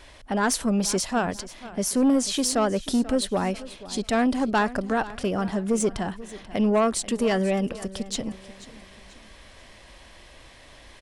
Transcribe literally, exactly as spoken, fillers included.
And as for Missus Hurt, as soon as she saw the keeper's wife, she turned her back abruptly on her visitor and walked to the other end of the kitchen.